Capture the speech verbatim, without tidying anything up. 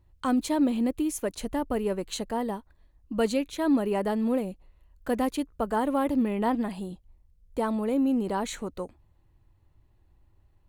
आमच्या मेहनती स्वच्छता पर्यवेक्षकाला बजेटच्या मर्यादांमुळे कदाचित पगारवाढ मिळणार नाही, त्यामुळे मी निराश होतो.